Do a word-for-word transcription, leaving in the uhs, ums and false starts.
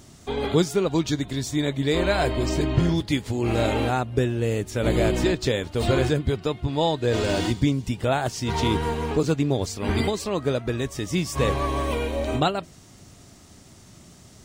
Questa è la voce di Christina Aguilera, questa è Beautiful, la bellezza ragazzi. E certo, per esempio Top Model, dipinti classici, cosa dimostrano? Dimostrano che la bellezza esiste, ma la